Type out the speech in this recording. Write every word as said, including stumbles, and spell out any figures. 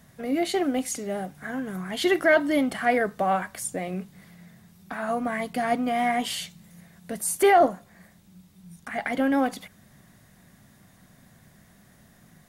Maybe I should have mixed it up. I don't know. I should have grabbed the entire box thing. Oh my god, Nash. But still, I, I don't know what to pick.